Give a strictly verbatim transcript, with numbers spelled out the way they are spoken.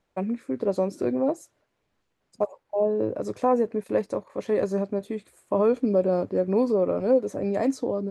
verstanden gefühlt oder sonst irgendwas. Es war total, also klar, sie hat mir vielleicht auch wahrscheinlich, also sie hat mir natürlich verholfen bei der Diagnose oder ne, das irgendwie einzuordnen.